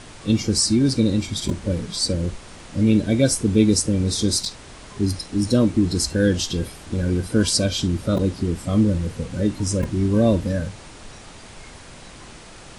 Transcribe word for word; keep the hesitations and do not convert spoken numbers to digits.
interests you is going to interest your players. So, I mean, I guess the biggest thing is just is is don't be discouraged if, you know, your first session you felt like you were fumbling with it, right? Because, like, we were all there.